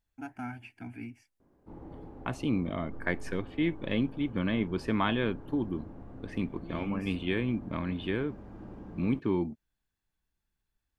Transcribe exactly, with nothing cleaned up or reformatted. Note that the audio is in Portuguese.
da tarde, talvez. Assim, a kitesurf é incrível, né? E você malha tudo, assim, porque é uma Isso. energia, é uma energia muito